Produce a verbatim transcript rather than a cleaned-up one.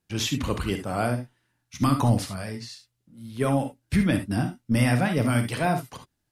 je suis propriétaire, je m'en confesse. Ils n'ont plus maintenant, mais avant, il y avait un grave